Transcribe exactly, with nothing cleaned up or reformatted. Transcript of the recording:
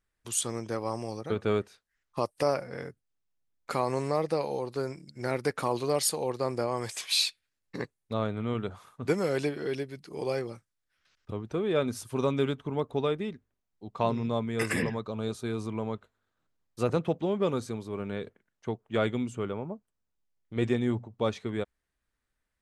Bursa'nın devamı olarak. Evet, evet. Hatta e, kanunlar da orada nerede kaldılarsa oradan devam etmiş. Aynen öyle. Değil mi? Öyle öyle bir olay var. Tabii, tabii, yani sıfırdan devlet kurmak kolay değil. O Hmm. kanunnameyi hazırlamak, anayasayı hazırlamak. Zaten toplama bir anayasamız var, hani çok yaygın bir söylem ama medeni hukuk başka bir yer.